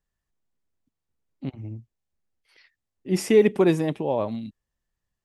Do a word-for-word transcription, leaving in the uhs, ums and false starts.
Uhum. E se ele, por exemplo, ó, um-